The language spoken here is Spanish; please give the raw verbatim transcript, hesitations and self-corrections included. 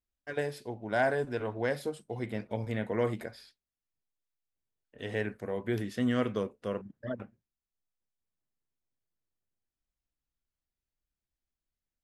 oculares, de los huesos o, gine- o ginecológicas. Es el propio, sí, señor, doctor Vivar.